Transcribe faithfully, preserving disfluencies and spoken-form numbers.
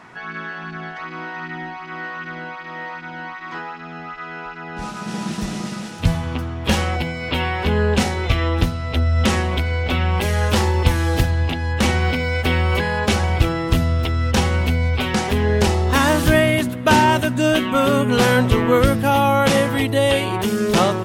I was raised by the good book, learned to work hard every day, taught